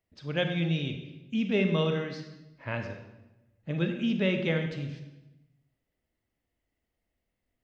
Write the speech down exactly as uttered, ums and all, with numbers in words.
It's whatever you need. eBay Motors has it. And with eBay Guaranteed